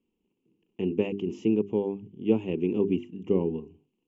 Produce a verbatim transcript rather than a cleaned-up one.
And back in Singapore, you're having a withdrawal.